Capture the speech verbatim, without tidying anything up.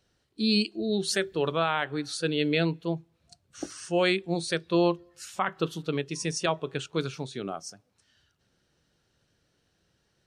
E o setor da água e do saneamento foi um setor, de facto, absolutamente essencial para que as coisas funcionassem.